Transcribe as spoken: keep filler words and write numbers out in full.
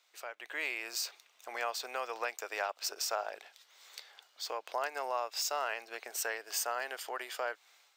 five degrees, and we also know the length of the opposite side. So applying the law of sines, we can say the sine of forty-five